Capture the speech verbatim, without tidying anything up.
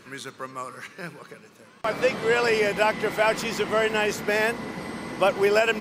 He's a promoter. What can I tell you? I think really uh, Doctor Fauci's a very nice man, but we let him